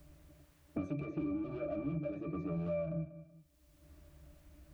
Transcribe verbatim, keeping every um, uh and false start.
Así que sí, a mí me parece que sería